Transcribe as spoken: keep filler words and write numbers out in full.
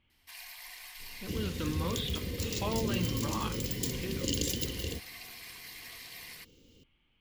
It was the most appalling rock, too.